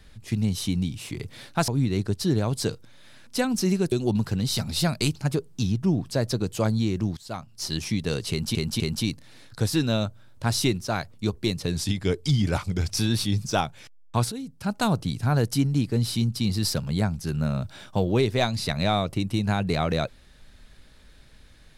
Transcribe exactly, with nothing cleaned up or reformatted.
去念心理学，他是疗愈的一个治疗者。这样子一个人，我们可能想象，哎，他就一路在这个专业路上持续的前进、前进、前进。可是呢，他现在又变成是一个艺廊的执行长。好，所以他到底他的经历跟心境是什么样子呢？哦，我也非常想要听听他聊聊。